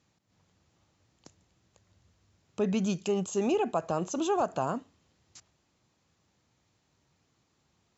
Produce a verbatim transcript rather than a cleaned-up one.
победительница мира по танцам живота